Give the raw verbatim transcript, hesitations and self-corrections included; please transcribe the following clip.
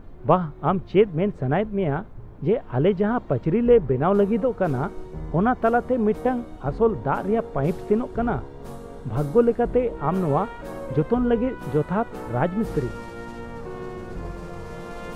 ᱵᱟᱦ, ᱟᱢ ᱪᱮᱫ ᱢᱮᱱ ᱥᱟᱱᱟᱭᱮᱫ ᱢᱮᱭᱟ ᱡᱮ ᱟᱞᱮ ᱡᱟᱦᱟᱸ ᱯᱟᱹᱪᱨᱤ ᱞᱮ ᱵᱮᱱᱟᱣ ᱞᱟᱹᱜᱤᱫᱚᱜ ᱠᱟᱱᱟ ᱚᱱᱟ ᱛᱟᱞᱟᱛᱮ ᱢᱤᱫᱴᱟᱝ ᱟᱥᱚᱞ ᱫᱟᱜ ᱨᱮᱭᱟᱜ ᱯᱟᱭᱤᱯ ᱥᱮᱱᱚᱜ ᱠᱟᱱᱟ? ᱵᱷᱟᱜᱽᱜᱚ ᱞᱮᱠᱟᱛᱮ ᱟᱢ ᱱᱚᱣᱟ ᱡᱚᱛᱚᱱ ᱞᱟᱹᱜᱤᱫ ᱡᱚᱛᱷᱟᱛ ᱨᱟᱡᱽᱢᱤᱥᱛᱨᱤ ᱾